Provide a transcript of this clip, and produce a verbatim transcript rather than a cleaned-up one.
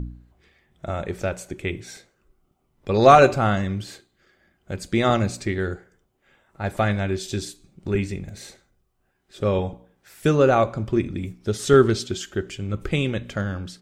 uh, if that's the case. But a lot of times, let's be honest here, I find that it's just laziness. So fill it out completely. The service description, the payment terms,